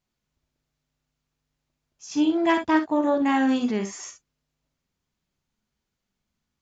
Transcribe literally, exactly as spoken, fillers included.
新型コロナウイルス